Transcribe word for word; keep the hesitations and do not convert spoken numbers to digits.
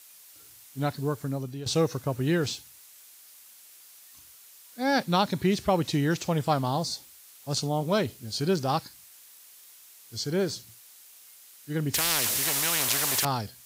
You're not going to work for another D S O for a couple years. Eh, non-compete's probably two years, twenty-five miles. That's a long way. Yes, it is, Doc. Yes, it is. You're going to be tied. You're getting millions. You're going to be tied.